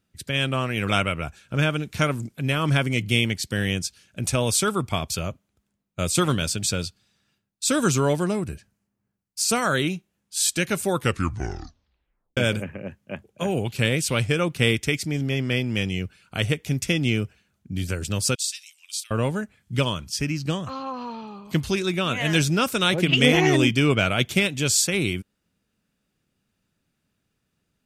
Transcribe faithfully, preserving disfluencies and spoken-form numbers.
expand on it, you know, blah, blah, blah. I'm having kind of, now I'm having a game experience until a server pops up. A server message says, servers are overloaded. Sorry, stick a fork up your butt. Said, oh, okay. So I hit OK. It takes me to the main, main menu. I hit continue. There's no such city. You want to start over? Gone. City's gone. Oh, completely gone. Yeah. And there's nothing I can okay. manually do about it. I can't just save.